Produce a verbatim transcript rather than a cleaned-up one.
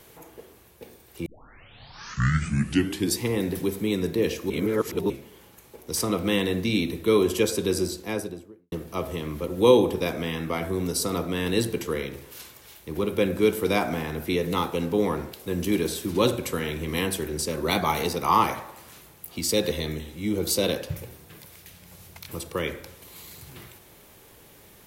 He who dipped his hand with me in the dish will be the Son of Man indeed goes just as it is, as it is written of him, but woe to that man by whom the Son of Man is betrayed. It would have been good for that man if he had not been born. Then Judas, who was betraying him, answered and said, Rabbi, is it I? He said to him, You have said it. Let's pray.